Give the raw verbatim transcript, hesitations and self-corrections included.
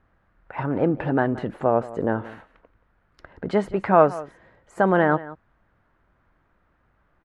we haven't implemented fast enough. But just because someone else